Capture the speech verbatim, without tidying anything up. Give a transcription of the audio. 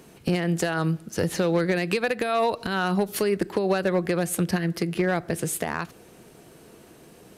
And um, so, so we're going to give it a go. Uh, hopefully the cool weather will give us some time to gear up as a staff.